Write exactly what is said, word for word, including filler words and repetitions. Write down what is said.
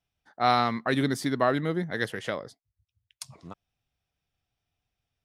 Um, are you going to see the Barbie movie? I guess Rachel is. I'm not